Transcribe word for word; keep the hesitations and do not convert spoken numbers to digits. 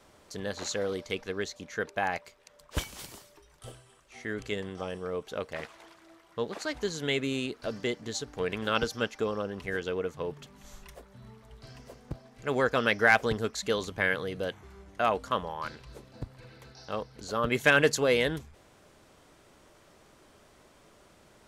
to necessarily take the risky trip back. Shuriken, vine ropes, okay. Well, it looks like this is maybe a bit disappointing. Not as much going on in here as I would have hoped. Gonna work on my grappling hook skills, apparently, but... Oh, come on. Oh, zombie found its way in.